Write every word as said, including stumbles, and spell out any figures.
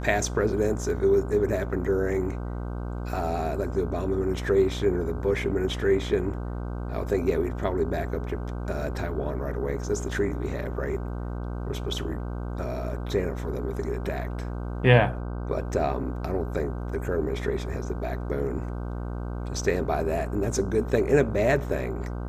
past presidents, if it was, if it happened during uh, like the Obama administration or the Bush administration, I would think, yeah, we'd probably back up uh, Taiwan right away, because that's the treaty we have, right? We're supposed to re- uh, stand up for them if they get attacked. Yeah. But um, I don't think the current administration has the backbone to stand by that, and that's a good thing and a bad thing.